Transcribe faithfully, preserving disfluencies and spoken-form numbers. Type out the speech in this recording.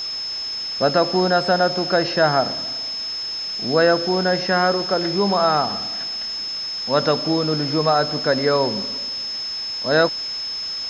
فتكون سنة كالشهر، ويكون الشهر كالجمعة، وتكون الجمعة كاليوم، ويكون